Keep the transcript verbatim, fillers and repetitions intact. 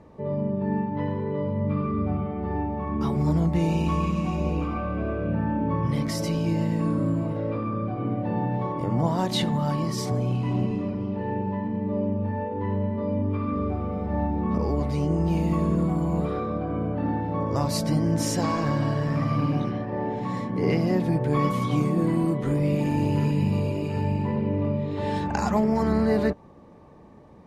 I wanna be next to you and watch you while you sleep, holding you, lost inside every breath you breathe. I don't wanna live it